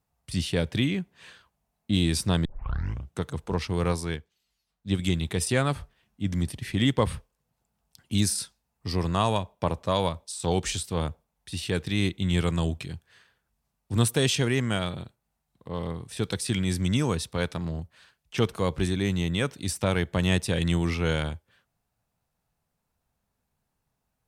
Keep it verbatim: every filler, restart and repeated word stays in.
психиатрии. И с нами, как и в прошлые разы, Евгений Касьянов и Дмитрий Филиппов из журнала, портала, сообщества психиатрии и нейронауки. В настоящее время э, все так сильно изменилось, поэтому четкого определения нет, и старые понятия, они уже